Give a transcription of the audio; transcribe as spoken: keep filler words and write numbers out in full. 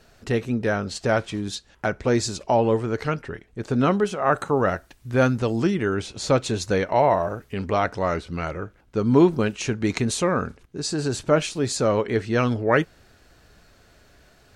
taking down statues at places all over the country. If the numbers are correct, then the leaders, such as they are in Black Lives Matter, the movement should be concerned. This is especially so if young white